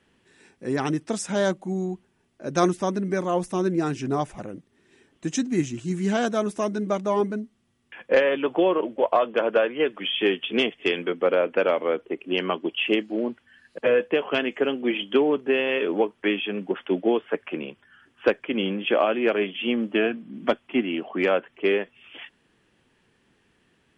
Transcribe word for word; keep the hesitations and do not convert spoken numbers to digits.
یعنی ترس هەیە و دانوستاندن بێ ڕاوستاندن یان ژناف هەرن دچت بێژی هیوی هەیە دانوستاندن بەردەوام بن li gor agahdariyê ku ji cinêv tên bi beradera rêtekliyê ku çêbûn tê xwenîkirin ku ji do de wek bêjin guftûgo sekinîn sekinîn ji alî rejîm de bektirî xuya dike